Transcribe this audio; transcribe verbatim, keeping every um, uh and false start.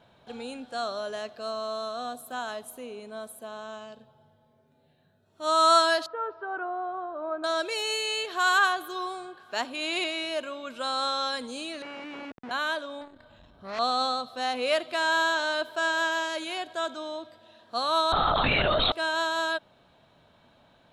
mint a leka, szálszín a szár. A sosoron a mi házunk, fehér rózsa nyílik nálunk. Ha fehérkál, fejért adok, ha piroskál,